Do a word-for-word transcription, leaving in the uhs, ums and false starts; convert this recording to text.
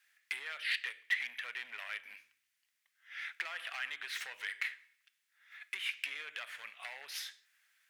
Er steckt hinter dem Leiden. Gleich einiges vorweg. Ich gehe davon aus,